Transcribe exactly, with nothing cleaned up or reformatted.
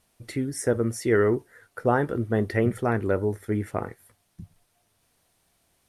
two seven zero, climb and maintain flight level three five.